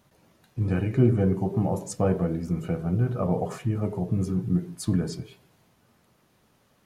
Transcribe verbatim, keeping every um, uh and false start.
In der Regel werden Gruppen aus zwei Balisen verwendet, aber auch Vierergruppen sind zulässig.